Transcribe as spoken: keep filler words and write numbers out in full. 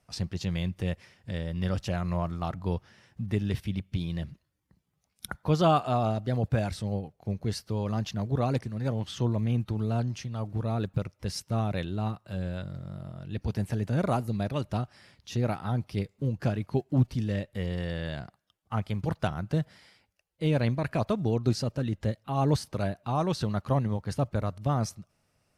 semplicemente eh, nell'oceano al largo delle Filippine. Cosa uh, abbiamo perso con questo lancio inaugurale? Che non era solamente un lancio inaugurale per testare la, eh, le potenzialità del razzo, ma in realtà c'era anche un carico utile eh, anche importante. Era imbarcato a bordo il satellite ALOS tre. ALOS è un acronimo che sta per Advanced